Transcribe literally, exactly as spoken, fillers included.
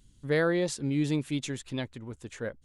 Various amusing features connected with the trip.